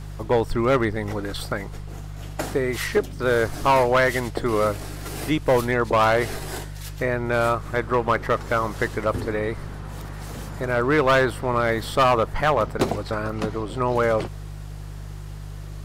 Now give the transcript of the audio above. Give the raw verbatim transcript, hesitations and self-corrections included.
I'll go through everything with this thing. They shipped the Power Wagon to a depot nearby, and uh, I drove my truck down and picked it up today. And I realized when I saw the pallet that it was on that there was no way I was